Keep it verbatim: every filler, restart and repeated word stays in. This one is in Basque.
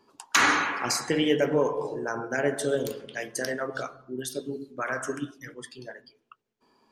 Hazitegietako landaretxoen gaitzaren aurka ureztatu baratxuri-egoskinarekin.